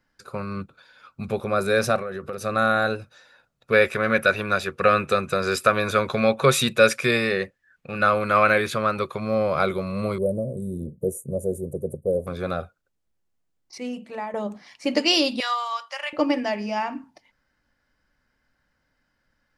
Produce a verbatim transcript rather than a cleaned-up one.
con un poco más de desarrollo personal, puede que me meta al gimnasio pronto, entonces también son como cositas que una a una van a ir sumando como algo muy bueno y pues no sé, siento que te puede funcionar. Sí, claro. Siento que yo te recomendaría